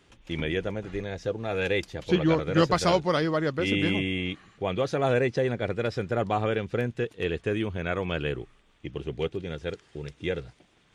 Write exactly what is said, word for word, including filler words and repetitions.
inmediatamente tienes que hacer una derecha por sí, la yo, carretera yo he pasado central. Por ahí varias veces, y viejo. Cuando haces la derecha ahí en la carretera central vas a ver enfrente el Estadio Genaro Melero. Y por supuesto tiene que hacer una izquierda.